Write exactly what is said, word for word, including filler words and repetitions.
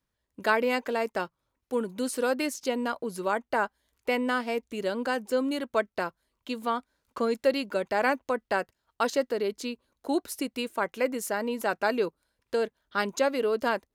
गाडयांक लायता पूण दुसरो दीस जेन्ना उजवाडटा तेन्ना हे तिरंगा जमनीर पडटा किंवा खंय तरी गटारांत पडटात अशे तरेची खूब स्थिती फाटले दिसांनी जाताल्यो तर हांच्या विरोधात